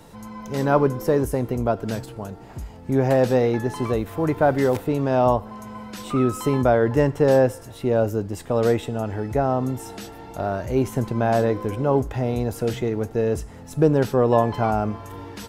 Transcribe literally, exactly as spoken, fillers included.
And I would say the same thing about the next one. You have a, this is a forty-five-year-old female. She was seen by her dentist. She has a discoloration on her gums, uh, asymptomatic. There's no pain associated with this. It's been there for a long time.